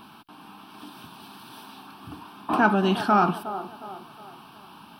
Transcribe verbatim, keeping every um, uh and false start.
Cafodd ei chorff